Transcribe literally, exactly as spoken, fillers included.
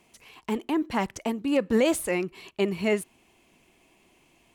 and impact and be a blessing in his